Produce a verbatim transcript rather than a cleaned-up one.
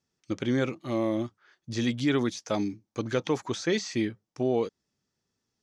Например, э, делегировать там подготовку сессии по